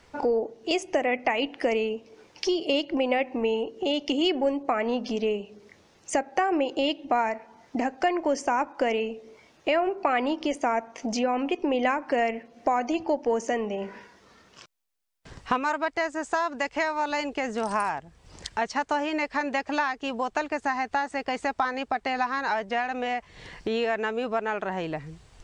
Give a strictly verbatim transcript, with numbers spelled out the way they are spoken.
को इस तरह टाइट करें कि एक मिनट में एक ही बूंद पानी गिरे। सप्ताह में एक बार ढक्कन को साफ करें एवं पानी के साथ जीवामृत मिलाकर पौधे को पोषण दें। हमार बटे से सब देखे वाला इनके जोहार। अच्छा तो ही नेखन देखला कि बोतल के सहायता से कैसे पानी पटेला हन और जड़ में ये नमी बनल रही हन।